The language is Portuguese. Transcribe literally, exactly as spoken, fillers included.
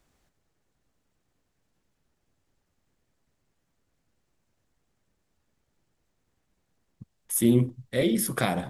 Sim, é isso, cara.